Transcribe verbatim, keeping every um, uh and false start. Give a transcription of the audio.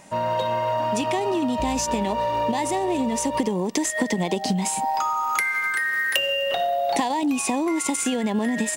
時間流に対してのマザーウェルの速度を落とすことができます。川に竿を刺すようなものです。